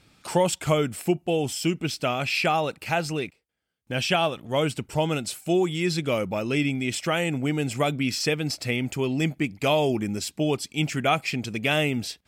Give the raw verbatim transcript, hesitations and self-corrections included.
Crosscode football superstar Charlotte Caslick. Now, Charlotte rose to prominence four years ago by leading the Australian women's rugby sevens team to Olympic gold in the sport's introduction to the Games.